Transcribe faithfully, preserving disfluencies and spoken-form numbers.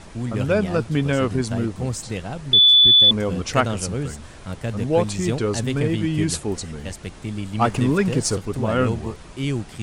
ou l'orignal qui possède une taille considérable qui peut être très dangereuse en cas de collision avec un véhicule. Respecter les limites de vitesse, surtout à l'aube et au cri